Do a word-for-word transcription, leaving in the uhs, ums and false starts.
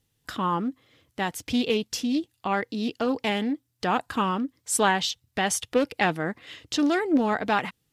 com. That's P-A-T-R-E-O-N dot com slash best book ever to learn more about